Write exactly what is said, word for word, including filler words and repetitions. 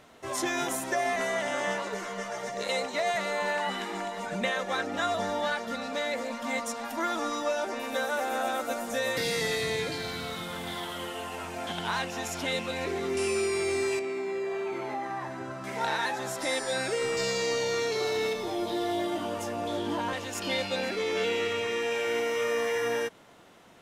To stand, and yeah, now I know I can make it through another day. I just can't believe, I just can't believe, I just can't believe.